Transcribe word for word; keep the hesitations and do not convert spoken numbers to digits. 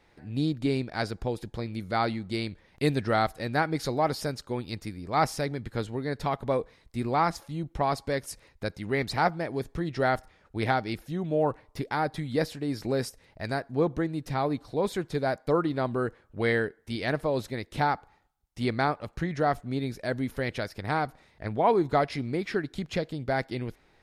need game as opposed to playing the value game in the draft. And that makes a lot of sense going into the last segment, because we're going to talk about the last few prospects that the Rams have met with pre-draft. We have a few more to add to yesterday's list, and that will bring the tally closer to that thirty number, where the N F L is going to cap the amount of pre-draft meetings every franchise can have. And while we've got you, make sure to keep checking back in with